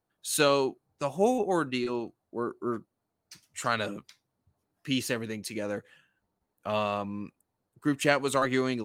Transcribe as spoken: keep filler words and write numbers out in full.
So the whole ordeal, we're, we're trying to piece everything together. Um, group chat was arguing